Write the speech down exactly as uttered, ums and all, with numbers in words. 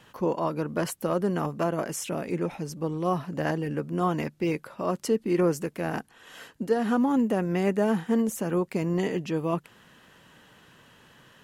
کو آگر بستاد نافبرا اسرائیل و حزب الله ده لبنان پیک هات پیروز دکه. ده همان ده میده هن سروک نه جواک